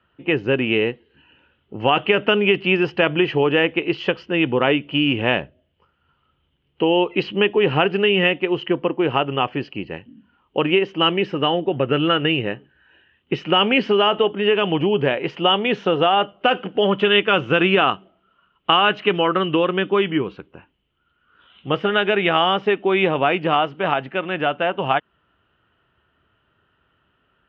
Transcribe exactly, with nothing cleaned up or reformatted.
کے ذریعے واقعتاً یہ چیز اسٹیبلش ہو جائے کہ اس شخص نے یہ برائی کی ہے تو اس میں کوئی حرج نہیں ہے کہ اس کے اوپر کوئی حد نافذ کی جائے، اور یہ اسلامی سزاؤں کو بدلنا نہیں ہے۔ اسلامی سزا تو اپنی جگہ موجود ہے، اسلامی سزا تک پہنچنے کا ذریعہ آج کے ماڈرن دور میں کوئی بھی ہو سکتا ہے۔ مثلا اگر یہاں سے کوئی ہوائی جہاز پہ حج کرنے جاتا ہے تو حج